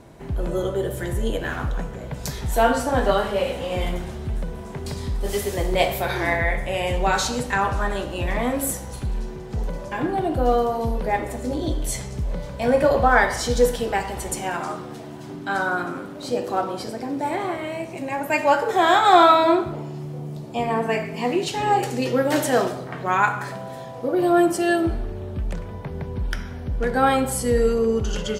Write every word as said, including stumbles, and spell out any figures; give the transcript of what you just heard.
a little bit of frizzy, and I don't like that. So I'm just gonna go ahead and put this in the net for her. And while she's out running errands, I'm gonna go grab me something to eat and link up with Barbs. She just came back into town. Um, she had called me. She was like, I'm back. And I was like, welcome home. And I was like, have you tried? We're going to Rock. Where are we going to? We're going to